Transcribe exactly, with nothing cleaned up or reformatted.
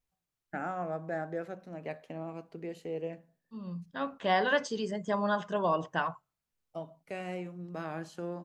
No, vabbè, abbiamo fatto una chiacchiera, mi ha fatto piacere. Mm, ok, allora ci risentiamo un'altra volta. Ok, un bacio.